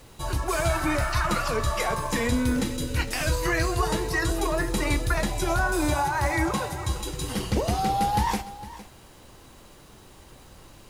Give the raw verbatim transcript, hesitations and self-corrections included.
Well, we're out of captain. Everyone just wants a better life.